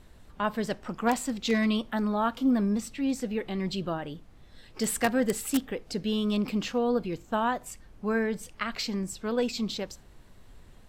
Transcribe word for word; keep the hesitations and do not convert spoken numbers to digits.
offers a progressive journey unlocking the mysteries of your energy body. Discover the secret to being in control of your thoughts, words, actions, relationships,